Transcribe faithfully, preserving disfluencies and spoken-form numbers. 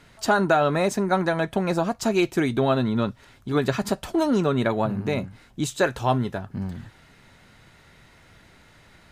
하차한 다음에 승강장을 통해서 하차 게이트로 이동하는 인원, 이걸 이제 하차 통행 인원이라고 하는데 음. 이 숫자를 더합니다. 음.